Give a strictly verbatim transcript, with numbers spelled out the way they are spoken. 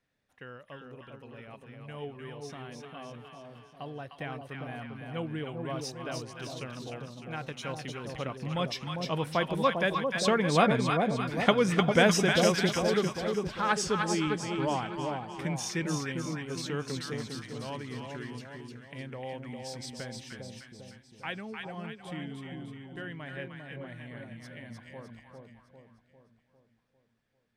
After a little bit of a layoff, no real sign of a letdown from them, no real rust that was discernible. Not that Chelsea really put up much of a fight, but look, that starting eleven, that was the best that Chelsea could have possibly brought, considering the circumstances with all the injuries and all the suspensions. I don't want to bury my head in my hands and harp